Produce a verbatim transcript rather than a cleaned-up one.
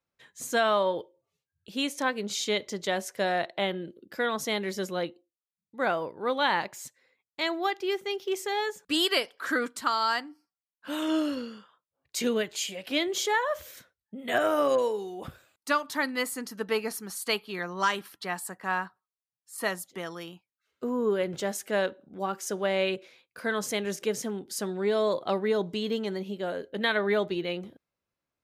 So he's talking shit to Jessica, and Colonel Sanders is like, bro, relax. And what do you think he says? Beat it, crouton. To a chicken, chef? No. Don't turn this into the biggest mistake of your life, Jessica, says Billy. Ooh, and Jessica walks away. Colonel Sanders gives him some real, a real beating, and then he goes, not a real beating,